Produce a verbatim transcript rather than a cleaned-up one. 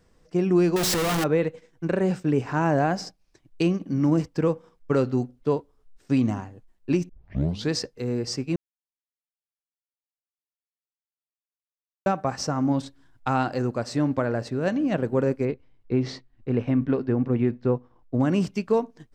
que luego se van a ver reflejadas en nuestro producto final. ¿Listo? Entonces, eh, seguimos. Pasamos a educación para la ciudadanía. Recuerde que es el ejemplo de un proyecto humanístico